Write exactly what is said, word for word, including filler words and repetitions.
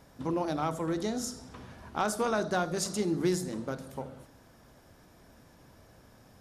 Borno and Afar regions, as well as diversity in reasoning. But for